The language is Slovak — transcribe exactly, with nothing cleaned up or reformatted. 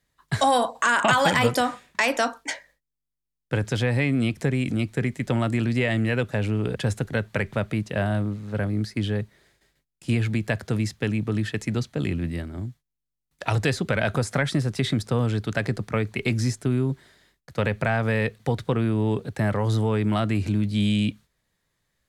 O, a, ale aj to, aj to. Pretože hej, niektorí, niektorí títo mladí ľudia aj mňa dokážu častokrát prekvapiť a vravím si, že kiež by takto vyspelí boli všetci dospelí ľudia, no. Ale to je super, ako strašne sa teším z toho, že tu takéto projekty existujú, ktoré práve podporujú ten rozvoj mladých ľudí